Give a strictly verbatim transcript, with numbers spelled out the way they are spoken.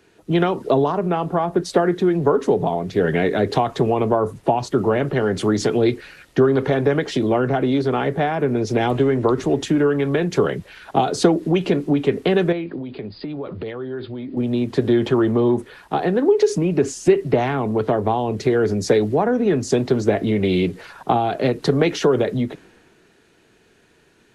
You know, a lot of nonprofits started doing virtual volunteering. I, I talked to one of our foster grandparents recently. During the pandemic, she learned how to use an iPad and is now doing virtual tutoring and mentoring. Uh, so we can we can innovate. We can see what barriers we, we need to do to remove. Uh, and then we just need to sit down with our volunteers and say, what are the incentives that you need uh, and to make sure that you can